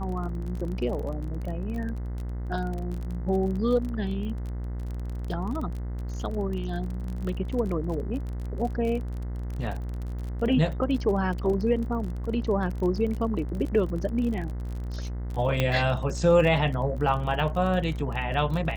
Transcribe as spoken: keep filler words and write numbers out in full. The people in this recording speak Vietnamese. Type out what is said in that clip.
màu, à, giống kiểu, ờ, mấy cái, a, ờ, hồ gươm này. Đó, xong rồi, à, mấy cái chùa nổi nổi ấy, cũng ô kê. Yeah. Có đi Nếu có đi chùa Hà Cầu Duyên không? Có đi chùa Hà Cầu Duyên không để cũng biết đường còn dẫn đi nào? Hồi, à, hồi xưa ra Hà Nội một lần mà đâu có đi chùa Hà đâu, mấy bạn